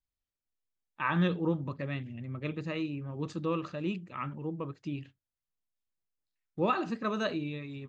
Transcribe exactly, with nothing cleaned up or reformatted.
عن اوروبا كمان، يعني المجال بتاعي موجود في دول الخليج عن اوروبا بكتير. وهو على فكره بدأ ي-